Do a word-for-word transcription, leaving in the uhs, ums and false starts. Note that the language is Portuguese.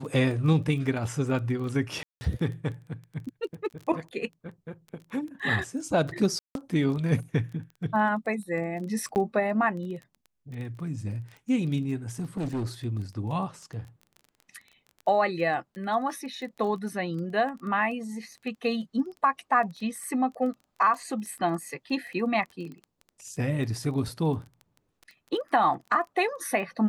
É, não tem graças a Deus aqui. Por quê? Ah, você sabe que eu sou ateu, né? Ah, pois é. Desculpa, é mania. É, pois é. E aí, menina, você foi ver os filmes do Oscar? Olha, não assisti todos ainda, mas fiquei impactadíssima com A Substância. Que filme é aquele? Sério, você gostou? Então, até um certo